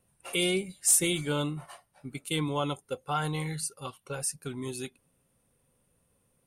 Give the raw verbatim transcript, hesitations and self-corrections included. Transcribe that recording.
A. Saygun became one of the pioneers of classical music.